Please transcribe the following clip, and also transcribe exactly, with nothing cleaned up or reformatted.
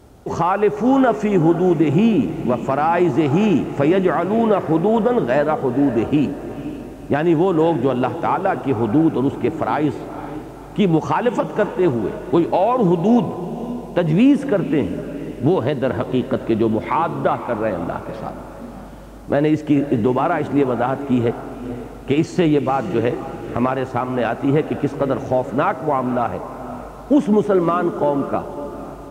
खालिफून फी हुदूदिही व फराइज़िही फयजअलून हुदूदन गैर हुदूदिही, यानी वो लोग जो अल्लाह ताला की हुदूद और उसके फ़राइज़ की मुखालिफत करते हुए कोई और हुदूद तजवीज़ करते हैं, वो है दर हकीकत के जो मुहाद्दा कर रहे हैं अल्लाह के साथ। मैंने इसकी दोबारा इसलिए वजाहत की है कि इससे ये बात जो है हमारे सामने आती है कि किस कदर खौफनाक मामला है उस मुसलमान कौम का